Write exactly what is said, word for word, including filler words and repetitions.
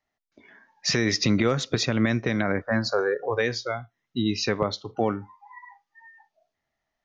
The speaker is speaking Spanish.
Se distinguió especialmente en la defensa de Odesa y Sebastopol.